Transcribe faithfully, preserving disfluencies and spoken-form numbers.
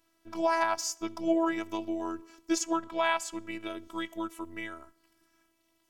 glass, the glory of the Lord. This word glass would be the Greek word for mirror.